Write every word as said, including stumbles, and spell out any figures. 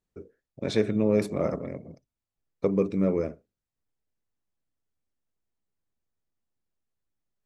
انا شايف ان هو يسمع، كبر دماغه يعني.